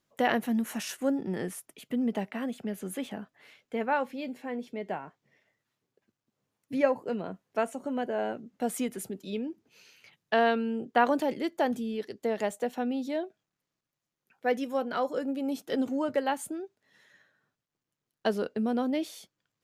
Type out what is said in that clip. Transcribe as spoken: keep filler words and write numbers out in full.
der einfach nur verschwunden ist. Ich bin mir da gar nicht mehr so sicher. Der war auf jeden Fall nicht mehr da. Wie auch immer, was auch immer da passiert ist mit ihm. Ähm, darunter litt dann die der Rest der Familie, weil die wurden auch irgendwie nicht in Ruhe gelassen. Also, immer noch nicht.